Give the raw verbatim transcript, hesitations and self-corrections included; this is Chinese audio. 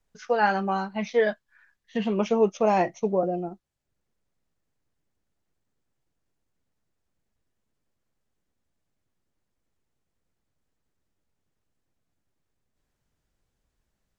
出来了吗？还是是什么时候出来出国的呢？